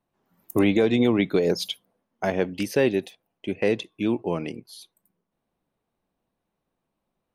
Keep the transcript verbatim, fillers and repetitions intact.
Regarding your request, I have decided to head your warnings.